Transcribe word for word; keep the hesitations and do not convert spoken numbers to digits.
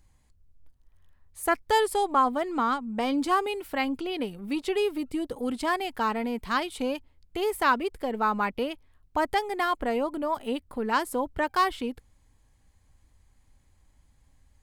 સત્તરસો બાવનમાં બેન્જામિન ફ્રેન્કલિને વીજળી વિદ્યુતઊર્જાને કારણે થાય છે તે સાબિત કરવા માટે પતંગના પ્રયોગનો એક ખુલાસો પ્રકાશિત